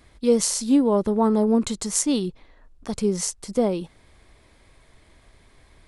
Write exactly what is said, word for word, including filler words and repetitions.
Yes, you are the one I wanted to see. That is, today.